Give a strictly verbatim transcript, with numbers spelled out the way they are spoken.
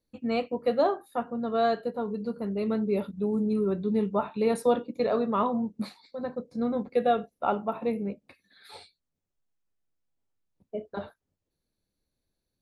هناك وكده، فكنا بقى تيتا وجدو كان دايما بياخدوني ويودوني البحر، ليا صور كتير قوي معاهم وانا كنت نونو كده على البحر هناك. كانت تحفة.